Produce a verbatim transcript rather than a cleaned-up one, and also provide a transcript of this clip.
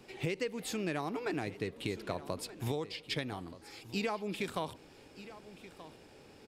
Հետևությունները անում են այդ դեպքի հետ կապված, ոչ չեն անում։ Իրավունքի խախտում